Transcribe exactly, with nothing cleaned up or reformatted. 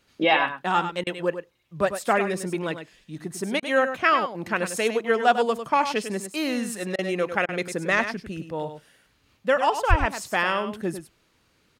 Yeah. Um, and it would, but starting this and being like, you could submit your account and kind of say what your level of cautiousness is, and then, you know, kind of mix and match with people. There also I have found, because